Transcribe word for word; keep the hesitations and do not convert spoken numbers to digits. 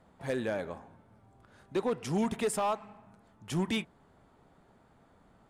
फैल जाएगा। देखो, झूठ के साथ झूठी